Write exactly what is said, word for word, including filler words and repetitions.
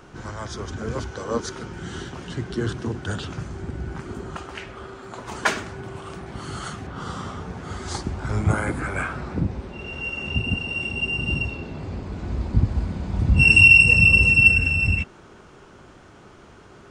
Ага, собственно, Авторадска, Чекехт отель. Знаю, когда.